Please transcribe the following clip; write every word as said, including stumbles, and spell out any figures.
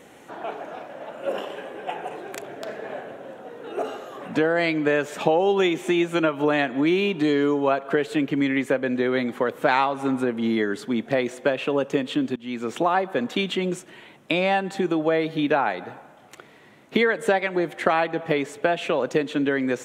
During this holy season of Lent, we do what Christian communities have been doing for thousands of years. We pay special attention to Jesus' life and teachings and to the way he died. Here at Second, we've tried to pay special attention during this